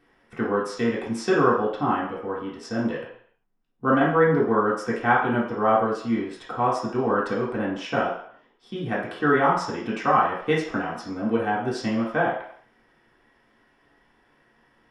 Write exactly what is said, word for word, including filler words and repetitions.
Afterwards stayed a considerable time before he descended. Remembering the words the captain of the robbers used to cause the door to open and shut, he had the curiosity to try if his pronouncing them would have the same effect.